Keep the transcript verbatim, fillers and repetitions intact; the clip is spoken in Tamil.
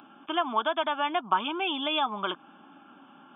இதுல முத தடவைன்னு பயமே இல்லையா உங்களுக்கு?